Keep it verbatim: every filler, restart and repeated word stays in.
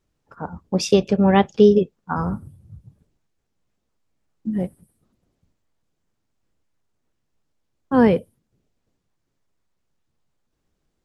か教えてもらっていいですか？はい。はい。